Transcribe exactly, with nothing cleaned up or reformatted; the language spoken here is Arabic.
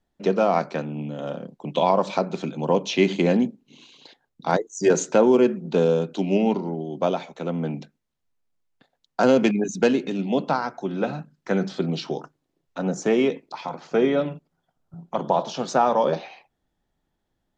كده كان كنت أعرف حد في الإمارات شيخ يعني عايز يستورد آه، تمور وبلح وكلام من ده. أنا بالنسبة لي المتعة كلها كانت في المشوار. أنا سايق حرفيا أربعتاشر ساعة رايح